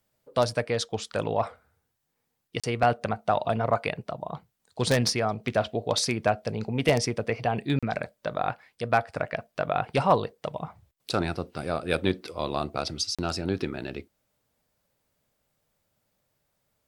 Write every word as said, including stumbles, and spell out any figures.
ottaa sitä keskustelua, ja se ei välttämättä ole aina rakentavaa, kun sen sijaan pitäisi puhua siitä, että niin kuin miten siitä tehdään ymmärrettävää ja backtrackattavaa ja hallittavaa. Se on ihan totta, ja, ja nyt ollaan pääsemässä sen asian ytimeen, eli